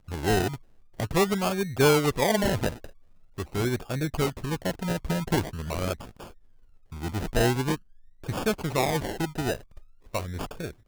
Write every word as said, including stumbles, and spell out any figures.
Behold, I told them I would go with all my heart, if they would undertake to look after my plantation in my absence, and would dispose of it to such as I should direct, by Miss Kidd.